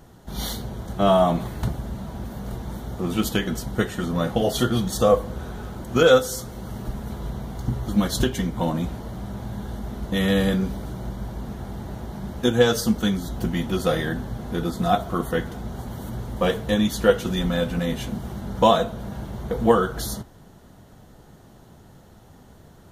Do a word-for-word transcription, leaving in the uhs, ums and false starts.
Um, I was just taking some pictures of my holsters and stuff. This is my stitching pony, and it has some things to be desired. It is not perfect by any stretch of the imagination, but it works.